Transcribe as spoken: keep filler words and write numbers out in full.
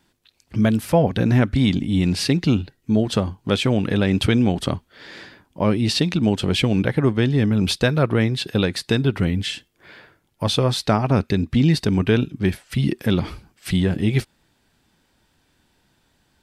Man får den her bil i en single motor version eller en twin motor. Og i single motor versionen, der kan du vælge mellem standard range eller extended range. Og så starter den billigste model ved fire eller fire, ikke